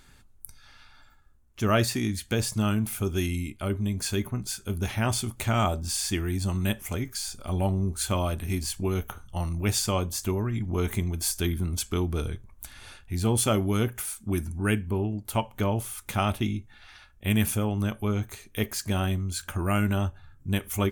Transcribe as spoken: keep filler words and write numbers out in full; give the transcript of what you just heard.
Geraci is best known for the opening sequence of the House of Cards series on Netflix, alongside his work on West Side Story, working with Steven Spielberg. He's also worked with Red Bull, Topgolf, Karty, N F L Network, X Games, Corona, Netflix,